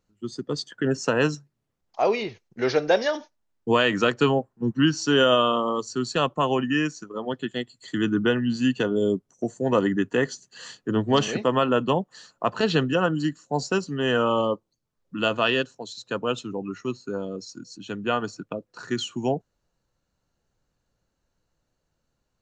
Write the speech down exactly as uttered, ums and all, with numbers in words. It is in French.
Je sais pas si tu connais Saez. Ah oui, le jeune Damien. Ouais, exactement. Donc lui, c'est euh, c'est aussi un parolier. C'est vraiment quelqu'un qui écrivait des belles musiques avec- profondes avec des textes. Et donc moi, je suis Oui. pas mal là-dedans. Après, j'aime bien la musique française, mais euh, la variette, Francis Cabrel, ce genre de choses, c'est, euh, c'est- c'est- j'aime bien, mais c'est pas très souvent.